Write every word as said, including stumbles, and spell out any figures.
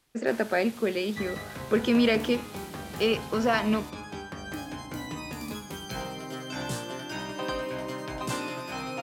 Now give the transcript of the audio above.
nuestra etapa del colegio, porque mira que, eh, o sea, no,